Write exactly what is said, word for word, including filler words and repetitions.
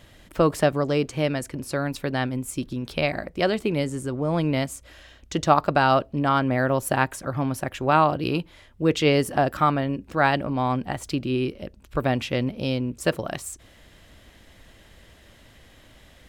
folks have relayed to him as concerns for them in seeking care. The other thing is, is a willingness to talk about non-marital sex or homosexuality, which is a common thread among S T D prevention in syphilis.